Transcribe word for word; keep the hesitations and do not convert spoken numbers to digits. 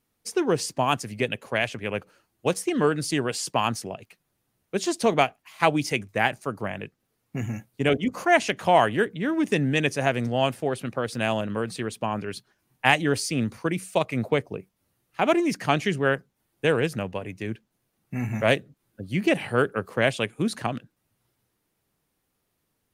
what's the response if you get in a crash up here? Like, what's the emergency response like? Let's just talk about how we take that for granted. Mm-hmm. You know, you crash a car, you're you're within minutes of having law enforcement personnel and emergency responders at your scene pretty fucking quickly. How about in these countries where there is nobody, dude? Mm-hmm. Right? Like, you get hurt or crash, like, who's coming?